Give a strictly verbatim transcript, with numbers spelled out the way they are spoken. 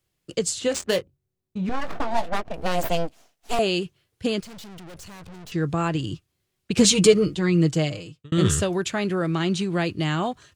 It's just that you're not recognizing, hey, pay attention to what's happening to your body because you didn't during the day. Mm. And so we're trying to remind you right now